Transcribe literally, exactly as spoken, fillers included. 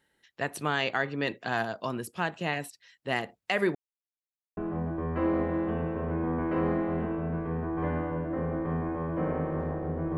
That's my argument uh, on this podcast, that everyone.